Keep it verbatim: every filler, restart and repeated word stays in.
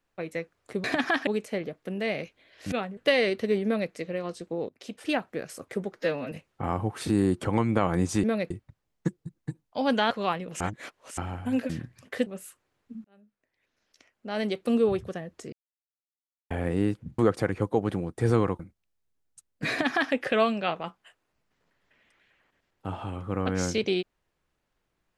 이제 교복이 제일 예쁜데 그거 아닐 때 되게 유명했지. 그래가지고 기피 학교였어. 교복 때문에. 아, 혹시 경험담 아니지? 유명했. 어, 나 그거 안 입었어. 아, 아, 난 그, 그 입었어. 난, 나는 예쁜 교복 입고 다녔지. 아, 이 부격차를 겪어보지 못해서 그렇군. 그런가 봐. 아하, 그러면 확실히